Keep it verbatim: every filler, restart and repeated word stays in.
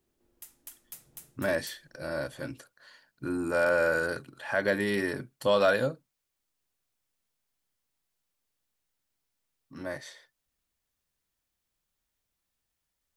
ماشي، آه فهمتك. ال- الحاجة دي بتقعد عليها؟ ماشي.